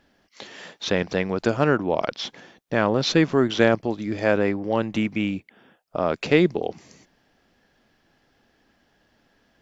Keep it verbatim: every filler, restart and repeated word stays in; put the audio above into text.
Same thing with the one hundred watts. Now let's say, for example, you had a one D B uh, cable.